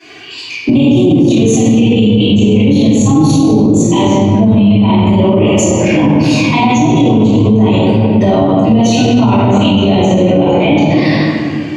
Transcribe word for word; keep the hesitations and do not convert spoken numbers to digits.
Making is recently being integrated in some schools as a learning Bangalore, et cetera. And as I told you, like the Western part of India is a development.